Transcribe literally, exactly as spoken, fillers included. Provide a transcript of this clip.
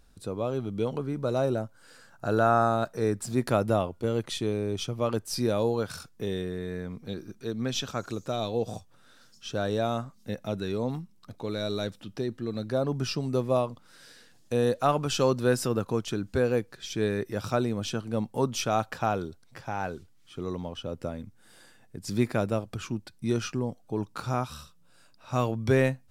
צברי, וביום רביעי בלילה עלה צביקה הדר, פרק ששבר את שיא האורך, משך ההקלטה הארוך שהיה עד היום, הכל היה live to tape, לא נגענו בשום דבר, ארבע שעות ועשר דקות של פרק שיכל להימשך גם עוד שעה קל, קל, שלא לומר שעתיים. צביקה הדר פשוט יש לו כל כך הרבה